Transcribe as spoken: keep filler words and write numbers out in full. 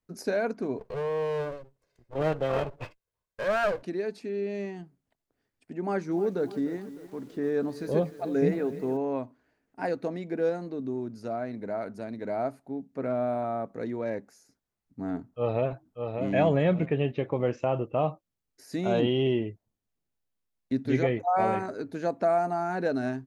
Tudo certo? Ah, Boa, da hora. é, eu queria te, te pedir uma ajuda aqui, porque não sei se eu te Oh, falei, sim. eu tô, ah, eu tô migrando do design, gra- design gráfico para para U X, né? Aham, aham. É, eu E lembro que a gente tinha conversado e tal. sim, Aí, e tu já diga aí, fala aí. tá, tu já tá na área, né?